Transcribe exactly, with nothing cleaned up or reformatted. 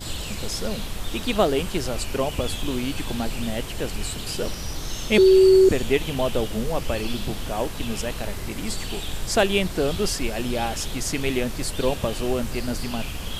são equivalentes às trompas fluídico-magnéticas de sucção. Em perder de modo algum o aparelho bucal que nos é característico, salientando-se, aliás, que semelhantes trompas ou antenas de matéria